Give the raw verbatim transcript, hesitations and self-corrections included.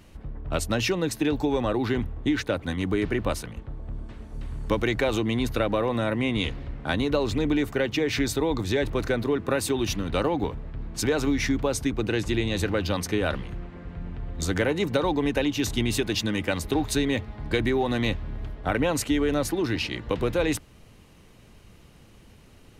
оснащенных стрелковым оружием и штатными боеприпасами. По приказу министра обороны Армении они должны были в кратчайший срок взять под контроль проселочную дорогу, связывающую посты подразделений азербайджанской армии. Загородив дорогу металлическими сеточными конструкциями, габионами, армянские военнослужащие попытались